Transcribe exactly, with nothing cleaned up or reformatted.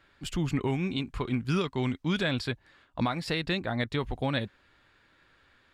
tusind unge ind på en videregående uddannelse, og mange sagde dengang, at det var på grund af, at